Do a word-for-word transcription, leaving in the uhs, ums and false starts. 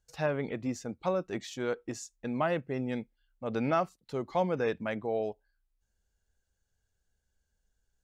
having a decent palette texture is, in my opinion, not enough to accommodate my goal